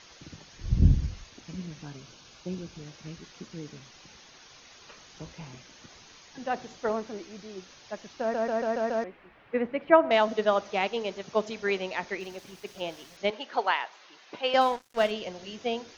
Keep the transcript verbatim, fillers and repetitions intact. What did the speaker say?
Come here, buddy. Stay with me, okay? Just keep breathing. It's okay. I'm Doctor Sperlin from the E D. Doctor Starr. We have a six-year-old male who developed gagging and difficulty breathing after eating a piece of candy. Then he collapsed. He's pale, sweaty, and wheezing.